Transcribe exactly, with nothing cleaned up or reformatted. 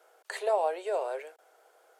Klargör.